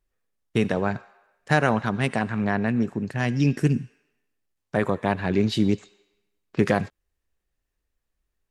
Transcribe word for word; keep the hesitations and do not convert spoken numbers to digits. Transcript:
เพียงแต่ว่าถ้าเราทำให้การทำงานนั้นมีคุณค่ายิ่งขึ้นไปกว่าการหาเลี้ยงชีวิตคือการ